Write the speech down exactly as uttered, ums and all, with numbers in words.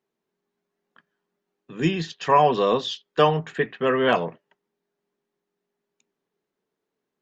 These trousers don't fit very well.